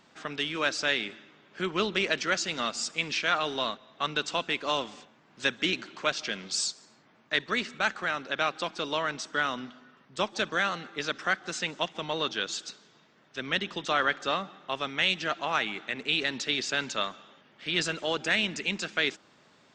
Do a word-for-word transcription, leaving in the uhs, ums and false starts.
from the U S A, who will be addressing us, insha'Allah, on the topic of the big questions. A brief background about Doctor Lawrence Brown. Doctor Brown is a practicing ophthalmologist, the medical director of a major eye and E N T center. He is an ordained interfaith